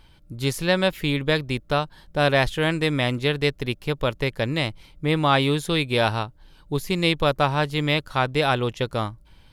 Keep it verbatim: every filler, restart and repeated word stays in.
जिसलै में फीडबैक दित्ता तां रैस्टोरैंट दे मैनेजर दे त्रिक्खे परते कन्नै में मायूस होई गेआ हा। उस्सी नेईं पता हा जे में खाद्य आलोचक आं।